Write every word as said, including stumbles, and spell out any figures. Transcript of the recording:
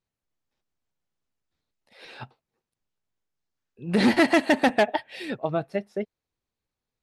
Aber tatsäch